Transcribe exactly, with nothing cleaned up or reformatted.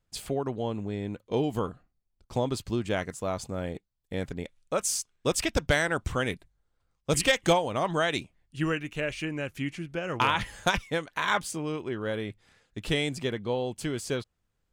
It's four to one win over the Columbus Blue Jackets last night, Anthony. Let's let's get the banner printed. Let's get going. I'm ready. You ready to cash in that futures bet or what? I, I am absolutely ready. The Canes get a goal, two assists.